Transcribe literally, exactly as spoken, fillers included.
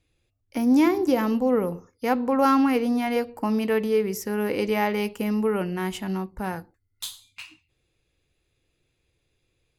Ennyanja Mbulu yabbulwamu erinnya ly'ekkuumiro ly'ebisolo erya Lake Mbulu National Park.